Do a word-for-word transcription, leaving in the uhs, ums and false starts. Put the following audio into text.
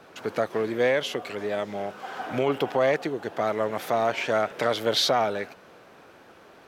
Spettacolo diverso, crediamo molto poetico, che parla a una fascia trasversale.